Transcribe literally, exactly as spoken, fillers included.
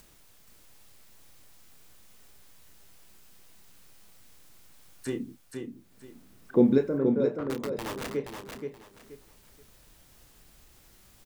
Sí, sí, sí. Completamente, completamente. ¿Qué? ¿Qué?